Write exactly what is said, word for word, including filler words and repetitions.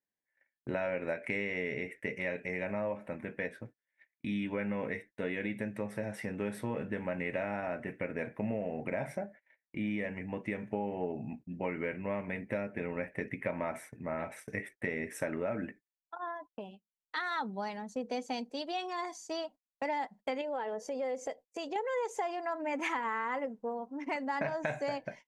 La verdad que este, he, he ganado bastante peso. Y bueno, estoy ahorita entonces haciendo eso de manera de perder como grasa y al mismo tiempo volver nuevamente a tener una estética más, más este, saludable. Ok. Ah, bueno, si te sentí bien así, pero te digo algo, si yo, desa- si yo no desayuno me da algo, me da, no sé,